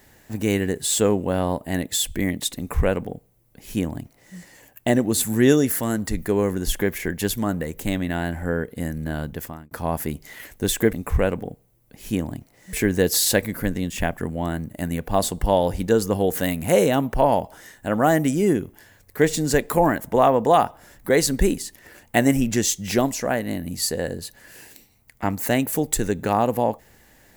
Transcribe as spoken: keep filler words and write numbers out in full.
navigated it so well and experienced incredible healing. And it was really fun to go over the scripture. Just Monday, Cammie and I and her in uh, Define Coffee, the script, incredible healing. Sure, that's Second Corinthians chapter one, and the Apostle Paul, he does the whole thing. Hey, I'm Paul, and I'm writing to you, the Christians at Corinth, blah, blah, blah, grace and peace. And then he just jumps right in and he says, I'm thankful to the God of all